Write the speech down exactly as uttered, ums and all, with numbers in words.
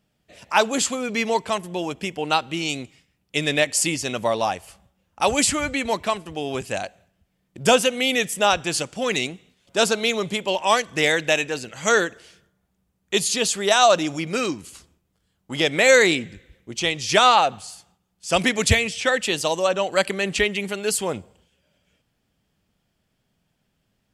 I wish we would be more comfortable with people not being in the next season of our life. I wish we would be more comfortable with that. It doesn't mean it's not disappointing. Doesn't mean when people aren't there that it doesn't hurt. It's just reality. We move. We get married. We change jobs. Some people change churches, although I don't recommend changing from this one.